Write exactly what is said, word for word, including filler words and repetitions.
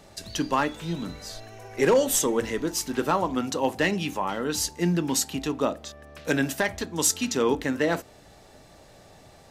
to bite humans. It also inhibits the development of dengue virus in the mosquito gut. An infected mosquito can therefore